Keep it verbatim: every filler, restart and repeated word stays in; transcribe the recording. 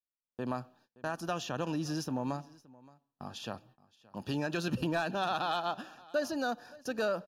对吗？大家知道 shalom 的意思是什么吗？啊，shalom， 平安就是平安啊。但是呢，这个